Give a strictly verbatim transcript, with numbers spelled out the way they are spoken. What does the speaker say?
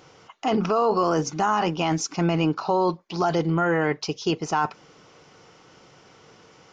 And Vogel is not against committing cold-blooded murder to keep his operation.